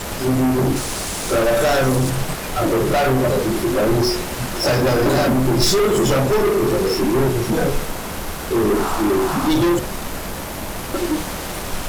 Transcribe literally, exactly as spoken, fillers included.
trabajaron, aportaron para que este país salga adelante, hicieron sus aportes a la seguridad social. Eh, eh, y yo